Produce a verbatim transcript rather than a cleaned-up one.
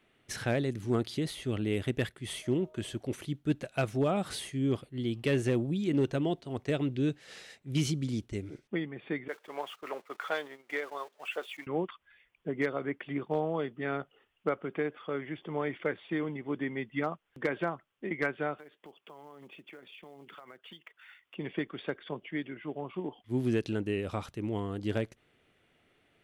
Israël, êtes-vous inquiet sur les répercussions que ce conflit peut avoir sur les Gazaouis et notamment en termes de visibilité? Oui, mais c'est exactement ce que l'on peut craindre. Une guerre en chasse une autre. La guerre avec l'Iran, eh bien, va peut-être justement effacer au niveau des médias Gaza. Et Gaza reste pourtant une situation dramatique qui ne fait que s'accentuer de jour en jour. Vous, vous êtes l'un des rares témoins directs